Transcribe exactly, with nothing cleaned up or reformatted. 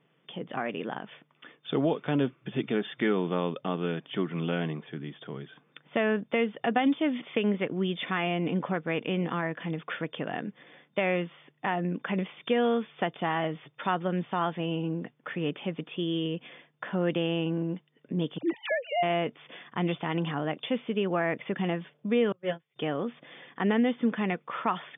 kids already love. So what kind of particular skills are, are the children learning through these toys? So there's a bunch of things that we try and incorporate in our kind of curriculum. There's um, kind of skills such as problem solving, creativity, coding, making circuits, understanding how electricity works, so kind of real, real skills. And then there's some kind of cross